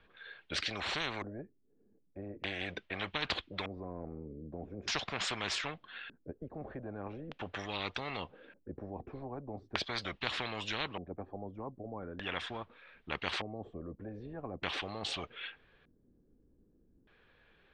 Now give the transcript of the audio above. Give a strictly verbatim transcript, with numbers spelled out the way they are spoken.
de ce qui nous fait évoluer, et, et, et ne pas être dans, un, dans une surconsommation, y compris d'énergie, pour pouvoir atteindre et pouvoir toujours être dans cette espèce de performance durable. Donc la performance durable, pour moi, elle allie à la fois la performance, le plaisir, la performance